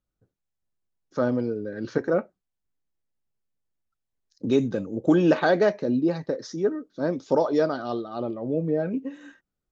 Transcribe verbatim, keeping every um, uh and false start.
فاهم ال- الفكره؟ جدا، وكل حاجه كان ليها تاثير، فاهم، في رايي انا على على العموم يعني.